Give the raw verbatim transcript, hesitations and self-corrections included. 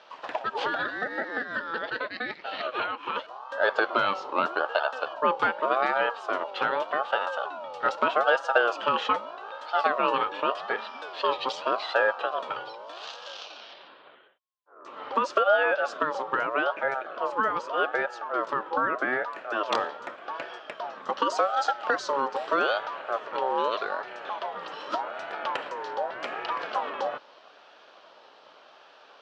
It's a best rugby fantasy. We're back with a new episode of Cherry Beer Fantasy. Our special guest today is Keisha. She's irrelevant for space. She's just here to share pretty nice. This video is sponsored by Rancard, as well as eBay's Rover Burger Network. A piece of music personal to play of no leader.